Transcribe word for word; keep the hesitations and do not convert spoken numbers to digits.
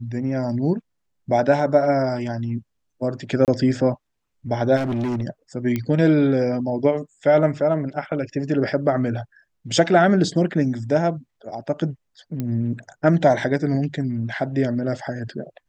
الدنيا نور. بعدها بقى يعني وردي كده لطيفة، بعدها بالليل يعني، فبيكون الموضوع فعلا فعلا من أحلى الأكتيفيتي اللي بحب أعملها. بشكل عام السنوركلينج في دهب أعتقد من أمتع الحاجات اللي ممكن حد يعملها في حياته يعني.